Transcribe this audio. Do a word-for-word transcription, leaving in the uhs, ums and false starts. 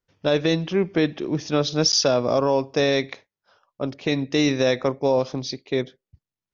Wna i fynd rhywbryd wythnos nesaf ar ôl deg ond cyn deuddeg o'r gloch yn sicr.